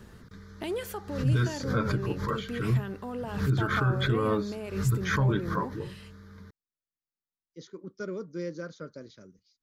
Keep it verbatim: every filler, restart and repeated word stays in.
Ένιωθα πολύ χαρούμενη που υπήρχαν όλα αυτά τα ωραία μέρη στην πόλη μου. इसको उत्तर हो दो हज़ार सैंतालीस साल देखिए